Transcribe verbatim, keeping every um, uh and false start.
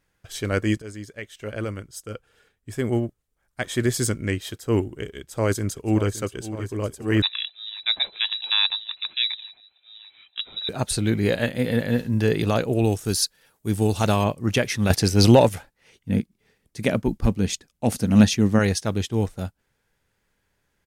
You know, these, there's these extra elements that you think, well, actually, this isn't niche at all. It, it ties into all ties those subjects all people like to read. Absolutely, and uh, like all authors, we've all had our rejection letters. There's a lot of, you know, to get a book published often, unless you're a very established author,